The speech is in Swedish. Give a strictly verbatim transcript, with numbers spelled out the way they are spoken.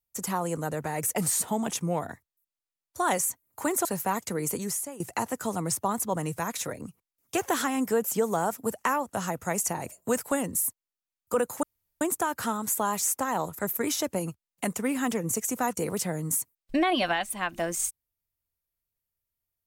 Italian leather bags, and so much more. Plus, Quince has factories that use safe, ethical, and responsible manufacturing. Get the high-end goods you'll love without the high price tag with Quince. Go to quince.com slash style for free shipping and three sixty-five day returns. Many of us have those